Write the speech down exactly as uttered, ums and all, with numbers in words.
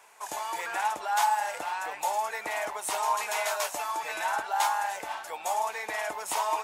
And I'm like, good morning, Arizona. And I'm like, good morning, Arizona.